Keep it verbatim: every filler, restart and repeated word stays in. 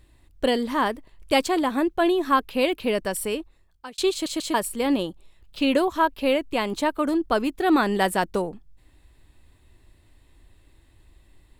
प्रल्हाद त्याच्या लहानपणी हा खेळ खेळत असे अशी श्रद्धा असल्याने खिडो हा खेळ त्यांच्याकडून पवित्र मानला जातो.